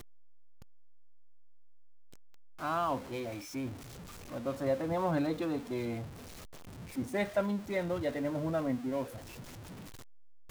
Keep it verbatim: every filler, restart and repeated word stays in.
Ah, ok, ahí sí. Entonces ya tenemos el hecho de que si se está mintiendo, ya tenemos una mentirosa.